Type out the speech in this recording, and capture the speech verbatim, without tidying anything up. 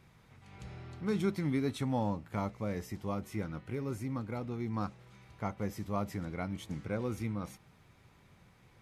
Međutim, vidjet ćemo kakva je situacija na prijelazima gradovima, kakva je situacija na graničnim prelazima.